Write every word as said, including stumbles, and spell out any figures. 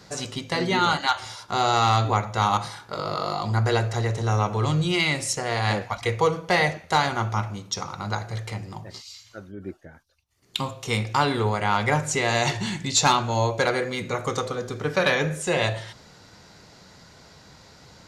basica italiana, eh, guarda, eh, una bella tagliatella alla bolognese, Ecco, qualche polpetta e una parmigiana, dai, perché no? ecco, aggiudicato. Ok, allora, grazie, diciamo, per avermi raccontato le tue preferenze.